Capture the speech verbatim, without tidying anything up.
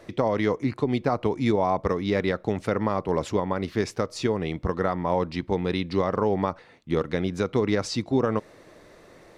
Il comitato Io Apro ieri ha confermato la sua manifestazione in programma oggi pomeriggio a Roma. Gli organizzatori assicurano